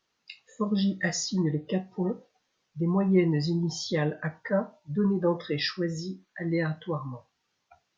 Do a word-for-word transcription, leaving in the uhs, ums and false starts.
Forgy assigne les k-points des moyennes initiales à k données d'entrée choisies aléatoirement.